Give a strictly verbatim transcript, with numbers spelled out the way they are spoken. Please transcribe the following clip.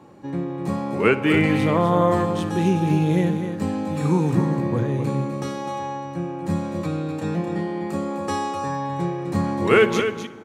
Would these arms be in your way? Would you